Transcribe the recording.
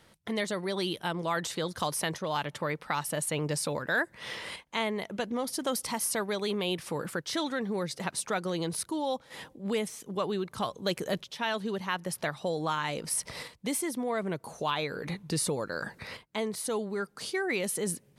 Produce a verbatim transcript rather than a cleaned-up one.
And there's a really um, large field called central auditory processing disorder. And but most of those tests are really made for, for children who are have struggling in school with what we would call like a child who would have this their whole lives. This is more of an acquired disorder. And so we're curious is